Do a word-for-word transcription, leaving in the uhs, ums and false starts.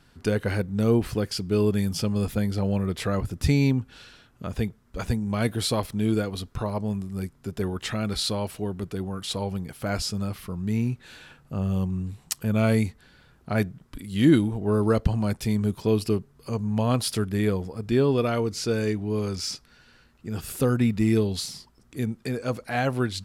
deck. I had no flexibility in some of the things I wanted to try with the team. I think I think Microsoft knew that was a problem that they, that they were trying to solve for, but they weren't solving it fast enough for me. Um, and I, I, you were a rep on my team who closed a, a monster deal, a deal that I would say was, you know, thirty deals in, in of average